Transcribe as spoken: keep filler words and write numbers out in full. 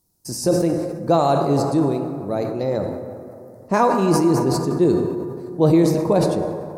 This is something God is doing right now. How easy is this to do? Well, here's the question.